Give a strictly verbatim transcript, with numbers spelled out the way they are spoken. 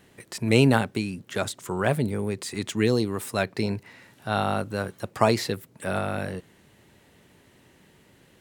It may not be just for revenue. It's it's really reflecting uh, the the price of uh,